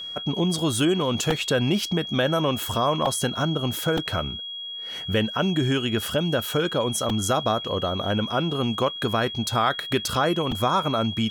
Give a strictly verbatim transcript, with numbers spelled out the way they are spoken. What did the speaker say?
hatten unsere Söhne und Töchter nicht mit Männern und Frauen aus den anderen Völkern. Wenn Angehörige fremder Völker uns am Sabbat oder an einem anderen gottgeweihten Tag Getreide und Waren anbieten,